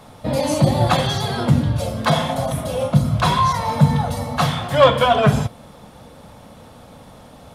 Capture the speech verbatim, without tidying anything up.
Good, fellas.